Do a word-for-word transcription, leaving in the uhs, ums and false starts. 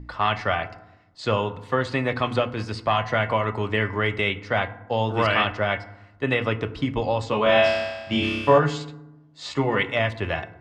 contract. So the first thing that comes up is the Spot Track article. They're great. They track all these right. contracts. Then they have like the People Also Ask. The first story after that